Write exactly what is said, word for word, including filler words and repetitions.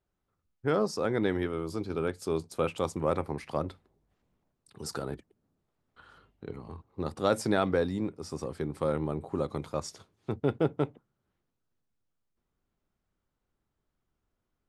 Ja, ist angenehm hier. Wir sind hier direkt so zwei Straßen weiter vom Strand. Ist gar nicht. Ja. Nach dreizehn Jahren Berlin ist das auf jeden Fall mal ein cooler Kontrast.